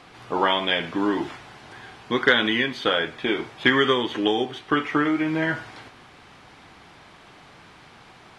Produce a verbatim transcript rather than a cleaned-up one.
around that groove. Look on the inside too. See where those lobes protrude in there?